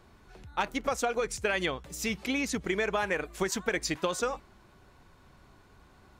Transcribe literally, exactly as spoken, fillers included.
Aquí pasó algo extraño. Si Klee, su primer banner, fue súper exitoso,